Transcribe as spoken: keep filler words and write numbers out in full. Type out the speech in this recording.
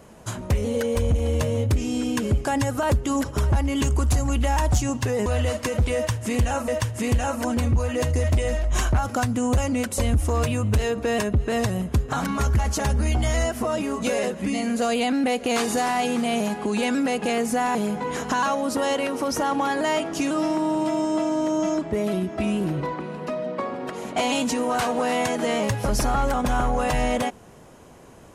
Baby, can never do any little thing without you, baby. Feel love, feel love on him, I can do anything for you, baby. I'ma catch a grenade for you, baby. Nenzo yembekeza ine, kuyembekeza. I was waiting for someone like you, baby. Ain't you aware that for so long I waited?